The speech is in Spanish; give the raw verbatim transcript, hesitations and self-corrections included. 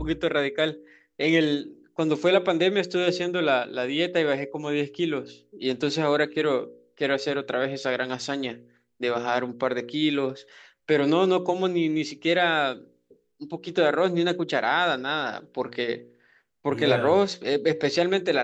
poquito radical. En el, cuando fue la pandemia estuve haciendo la, la dieta y bajé como diez kilos. Y entonces ahora quiero, quiero hacer otra vez esa gran hazaña de bajar un par de kilos. Pero no, no como ni, ni siquiera un poquito de arroz, ni una cucharada, nada. Porque, porque el Ya. arroz, eh, especialmente el